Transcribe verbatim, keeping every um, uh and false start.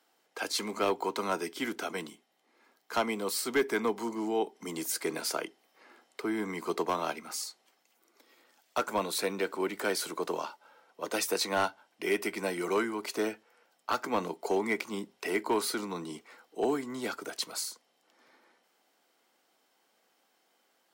立ち向かうことができるために、神のすべての武具を身につけなさいという御言葉があります。悪魔の戦略を理解することは、私たちが霊的な鎧を着て悪魔の攻撃に抵抗するのに大いに役立ちます。